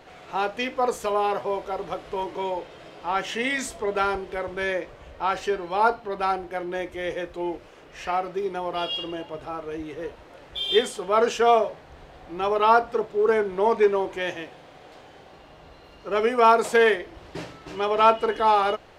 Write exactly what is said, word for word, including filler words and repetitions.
हाथी पर सवार होकर भक्तों को आशीष प्रदान करने, आशीर्वाद प्रदान करने के हेतु शारदीय नवरात्र में पधार रही है। इस वर्ष नवरात्र पूरे नौ दिनों के हैं। रविवार से नवरात्र का